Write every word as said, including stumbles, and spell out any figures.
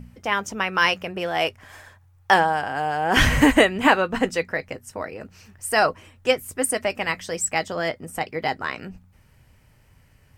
down to my mic and be like, uh, and have a bunch of crickets for you. So get specific and actually schedule it and set your deadline.